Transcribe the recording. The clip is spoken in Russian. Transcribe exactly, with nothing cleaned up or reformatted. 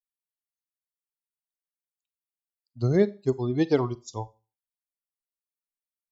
дуэт теплый ветер в лицо.